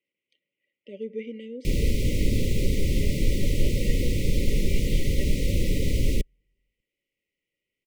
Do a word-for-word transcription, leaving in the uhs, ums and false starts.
Darüber hinaus